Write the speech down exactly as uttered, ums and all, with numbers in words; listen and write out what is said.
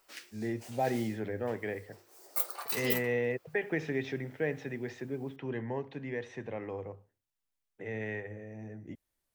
le varie isole, no, greche. Sì, E per questo che c'è un'influenza di queste due culture molto diverse tra loro. E